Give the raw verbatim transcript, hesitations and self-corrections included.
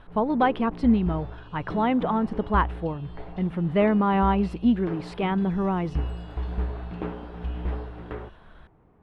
Followed by Captain Nemo, I climbed onto the platform, and from there my eyes eagerly scanned the horizon.